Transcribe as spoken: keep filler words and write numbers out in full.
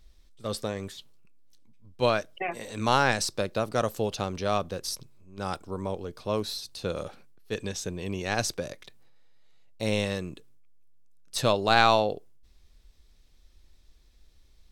those things. But yeah. in my aspect, I've got a full-time job that's not remotely close to fitness in any aspect. And to allow